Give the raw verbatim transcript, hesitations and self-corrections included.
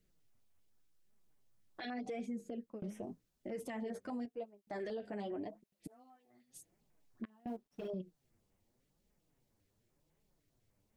Ah, ya hiciste el curso. Estás es como implementándolo con algunas personas. Ah, ok.